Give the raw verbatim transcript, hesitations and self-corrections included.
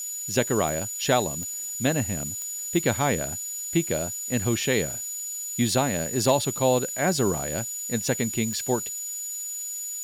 Zechariah, Shallum, Menahem, Pekahiah, Pekah, and Hoshea. Uzziah is also called Azariah in Second Kings fourteen.